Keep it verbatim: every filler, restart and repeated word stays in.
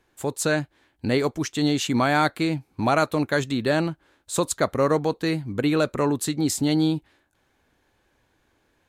Foce, nejopuštěnější majáky, maraton každý den, socka pro roboty, brýle pro lucidní snění,